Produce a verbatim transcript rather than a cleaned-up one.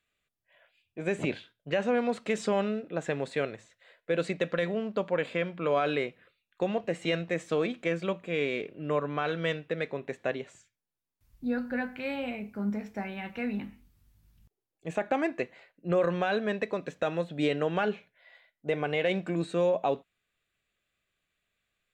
Es decir, ya sabemos qué son las emociones, pero si te pregunto, por ejemplo, Ale, ¿cómo te sientes hoy? ¿Qué es lo que normalmente me contestarías? Yo creo que contestaría que bien. Exactamente. Normalmente contestamos bien o mal, de manera incluso